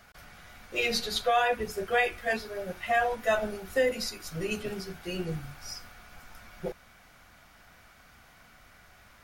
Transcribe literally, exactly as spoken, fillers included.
He is described as the great president of hell, governing thirty-six legions of demons.